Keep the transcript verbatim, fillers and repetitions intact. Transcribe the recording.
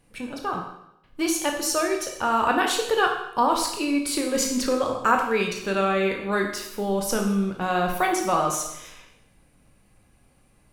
as well. This episode, uh, I'm actually going to ask you to listen to a little ad read that I wrote for some uh, friends of ours.